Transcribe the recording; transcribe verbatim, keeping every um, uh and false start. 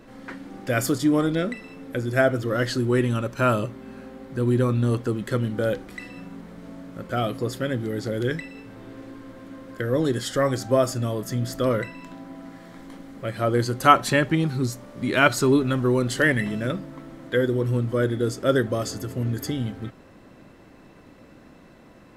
That's what you want to know? As it happens, we're actually waiting on a pal that we don't know if they'll be coming back. A pal, a close friend of yours, are they? They're only the strongest boss in all of Team Star. Like how there's a top champion who's the absolute number one trainer, you know? They're the one who invited us other bosses to form the team.